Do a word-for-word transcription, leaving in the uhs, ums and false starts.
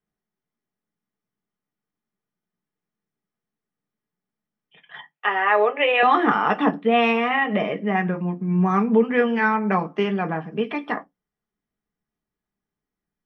À, bún riêu á hả? Thật ra á, để làm được một món bún riêu ngon đầu tiên là bà phải biết cách chọn